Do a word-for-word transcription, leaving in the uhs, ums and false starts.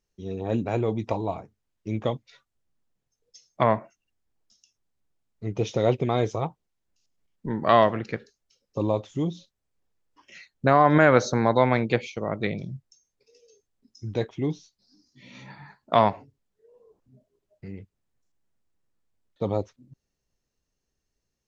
يعني هل هل هو بيطلع انكم؟ اه. انت اشتغلت معايا صح؟ م- اه قبل كده. طلعت فلوس؟ نوعا ما، بس الموضوع ما نجحش بعدين يعني. اداك فلوس؟ اه. مم. طب هات.